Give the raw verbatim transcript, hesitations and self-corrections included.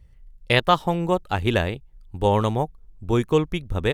এটা সংগত আহিলাই বৰ্ণমক বৈকল্পিকভাৱে